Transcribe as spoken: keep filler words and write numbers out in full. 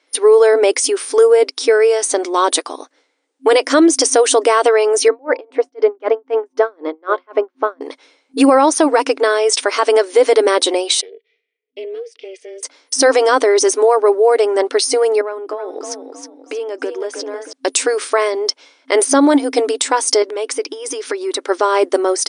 This ruler makes you fluid, curious, and logical. When it comes to social gatherings, you're more interested in getting things done and not having fun. You are also recognized for having a vivid imagination. In most cases, serving others is more rewarding than pursuing your own goals. Being a good listener, a true friend, and someone who can be trusted makes it easy for you to provide the most